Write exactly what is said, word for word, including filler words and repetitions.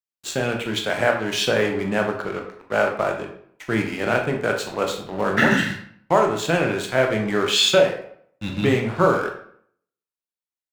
senators to have their say. We never could have ratified the treaty. And I think that's a lesson to learn. Once part of the Senate is having your say, mm-hmm. being heard.